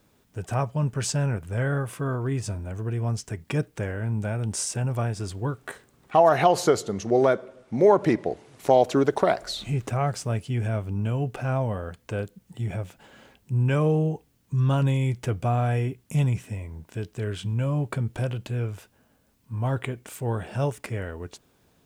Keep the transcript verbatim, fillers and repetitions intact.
The top one percent are there for a reason. Everybody wants to get there, and that incentivizes work. How our health systems will let more people fall through the cracks. He talks like you have no power, that you have no money to buy anything, that there's no competitive market for healthcare, which